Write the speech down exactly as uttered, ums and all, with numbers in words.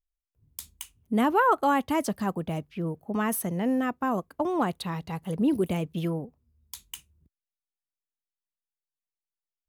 Na ba wa ƙawata jaka guda biyu kuma sannan na ba wa ƙanwata takalmi guda biyu.